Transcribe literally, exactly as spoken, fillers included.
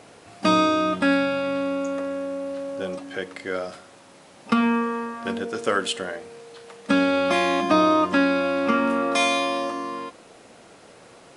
Then pick, uh, then hit the third string.